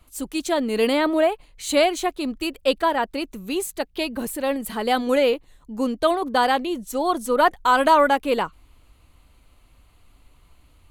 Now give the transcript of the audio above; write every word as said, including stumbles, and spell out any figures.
चुकीच्या निर्णयामुळे शेअरच्या किंमतीत एका रात्रीत वीस टक्के घसरण झाल्यामुळे गुंतवणूकदारांनी जोरजोरात आरडाओरडा केला.